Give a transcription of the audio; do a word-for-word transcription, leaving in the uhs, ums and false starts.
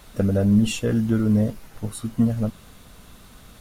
C'est à Madame Michèle Delaunay, pour soutenir l'amendement.